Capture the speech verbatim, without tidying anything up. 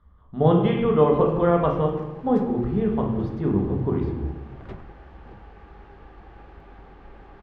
মন্দিৰটো দৰ্শন কৰাৰ পাছত মই গভীৰ সন্তুষ্টি অনুভৱ কৰিছোঁ।